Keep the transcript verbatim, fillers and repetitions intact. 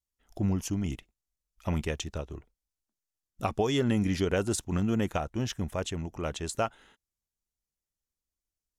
cu mulțumiri. Am încheiat citatul. Apoi el ne îngrijorează spunându-ne că atunci când facem lucrul acesta,